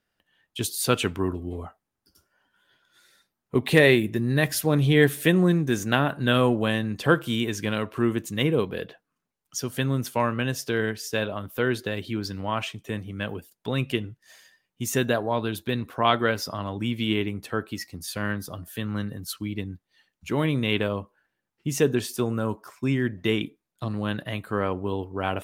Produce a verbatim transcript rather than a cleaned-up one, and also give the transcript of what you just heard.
Just such a brutal war. Okay, the next one here. Finland does not know when Turkey is going to approve its NATO bid. So Finland's foreign minister said on Thursday, he was in Washington, he met with Blinken. He said that while there's been progress on alleviating Turkey's concerns on Finland and Sweden joining NATO, he said there's still no clear date on when Ankara will ratify